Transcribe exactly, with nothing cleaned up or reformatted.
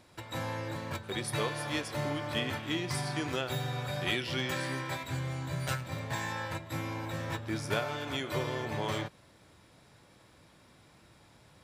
Христос есть путь и истина, и жизнь. Ты за Него мой